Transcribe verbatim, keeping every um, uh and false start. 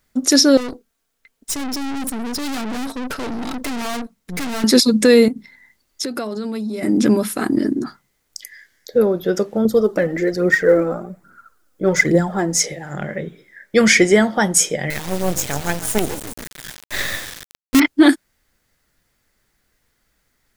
就是就就是怎么就养不了好口嘛？干嘛干嘛就是对，就搞这么严，这么烦人呢？对，我觉得工作的本质就是用时间换钱而已，用时间换钱，然后用钱换自由。